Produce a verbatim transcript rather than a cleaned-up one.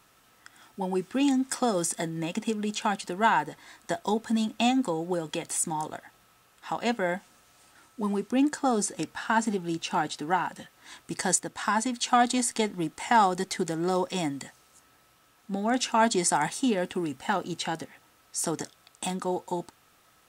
When we bring and close a negatively charged rod, the opening angle will get smaller. However, when we bring close a positively charged rod, because the positive charges get repelled to the low end, more charges are here to repel each other, so the angle op